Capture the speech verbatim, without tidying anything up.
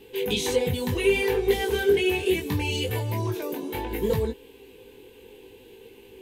He said you will never leave me, oh no, no.